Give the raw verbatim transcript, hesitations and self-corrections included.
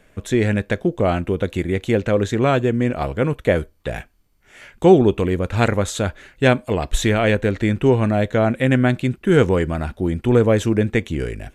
siihen, että kukaan tuota kirjakieltä olisi laajemmin alkanut käyttää. Koulut olivat harvassa ja lapsia ajateltiin tuohon aikaan enemmänkin työvoimana kuin tulevaisuuden tekijöinä.